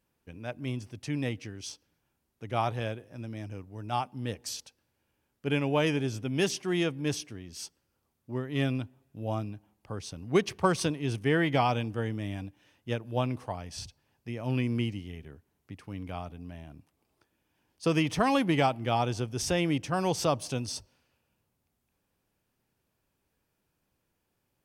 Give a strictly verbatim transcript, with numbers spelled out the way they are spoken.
And that means the two natures, the Godhead and the manhood, were not mixed, but in a way that is the mystery of mysteries, were in one person. Which person is very God and very man, yet one Christ, the only mediator between God and man. So the eternally begotten God is of the same eternal substance